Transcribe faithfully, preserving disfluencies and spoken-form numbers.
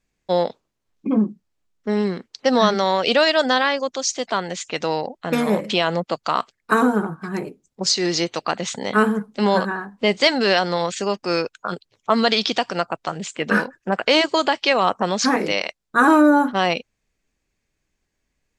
お、うん。うん。でも、はい。あの、いろいろ習い事してたんですけど、あの、ええ。ピアノとか、ああ、はい。お習字とかですね。あであ、も、はで、全部、あの、すごく、あ、あんまり行きたくなかったんですけあ、ど、なんか、英語だけは楽しはい。くて、ああ、はい。